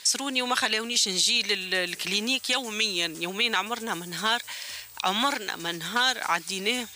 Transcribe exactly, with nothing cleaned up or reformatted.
صروني وما خلاونيش نجي للكلينيك يوميا يوميا. عمرنا من نهار عمرنا من نهار عديناه